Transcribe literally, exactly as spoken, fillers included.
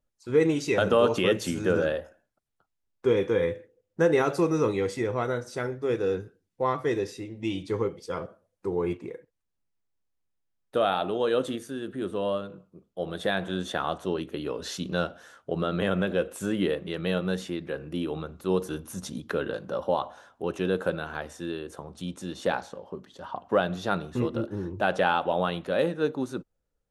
除非你写很多结局，对不对？对对，那你要做那种游戏的话，那相对的花费的心力就会比较多一点。对啊，如果尤其是譬如说，我们现在就是想要做一个游戏，那我们没有那个资源，也没有那些人力，我们如果只是自己一个人的话，我觉得可能还是从机制下手会比较好。不然就像你说的，嗯嗯嗯大家玩完一个，哎，这个故事